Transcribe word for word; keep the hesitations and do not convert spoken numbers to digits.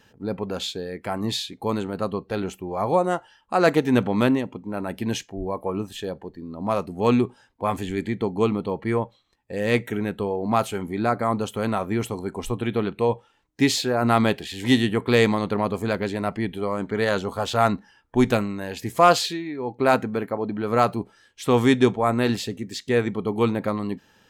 βλέποντας ε, κανείς εικόνες μετά το τέλος του αγώνα, αλλά και την επομένη από την ανακοίνωση που ακολούθησε από την ομάδα του Βόλου, που αμφισβητεί τον γκολ με το οποίο ε, έκρινε το μάτσο Εμβιλά, κάνοντας το ένα δύο στο ογδοηκοστό τρίτο λεπτό της αναμέτρησης. Βγήκε και ο Κλέιμαν, ο τερματοφύλακας, για να πει ότι το επηρέαζε ο Χασάν που ήταν στη φάση. Ο Κλάτεμπεργκ από την πλευρά του, στο βίντεο που ανέλησε εκεί τη σκέδη που τον γκολ είναι κανονικό,